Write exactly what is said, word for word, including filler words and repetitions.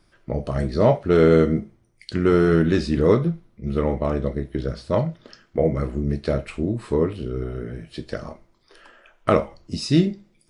Bon, par exemple, euh, le lazy load, nous allons en parler dans quelques instants. Bon, ben, vous le mettez à true, false, euh, et cetera. Alors, ici,